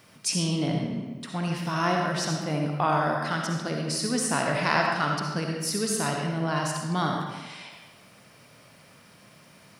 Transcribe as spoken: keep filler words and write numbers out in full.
and twenty-five or something are contemplating suicide or have contemplated suicide in the last month.